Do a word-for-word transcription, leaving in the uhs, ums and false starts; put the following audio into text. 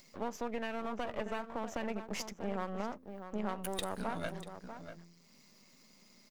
Bosna General'da Ezel konserine gitmiştik Nihan'la. Nihan Buğra'da. Evet.